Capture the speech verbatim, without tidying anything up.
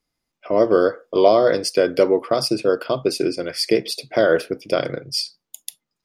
However, Alar instead double-crosses her accomplices and escapes to Paris with the diamonds.